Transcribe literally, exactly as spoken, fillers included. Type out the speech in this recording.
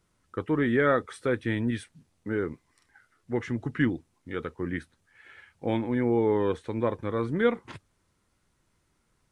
который я, кстати, не, в общем, купил я такой лист. Он, у него стандартный размер.